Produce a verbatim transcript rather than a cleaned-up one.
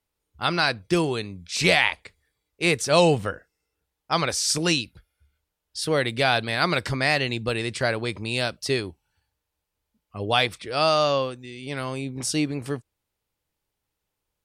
I'm not doing jack. It's over. I'm going to sleep. Swear to God, man. I'm going to come at anybody that try to wake me up, too. A wife, oh, you know, you've been sleeping for